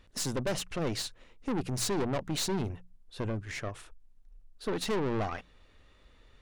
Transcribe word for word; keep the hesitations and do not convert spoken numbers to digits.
"This is the best place. Here we can see and not be seen," said Ergushov. "So it's here we'll lie."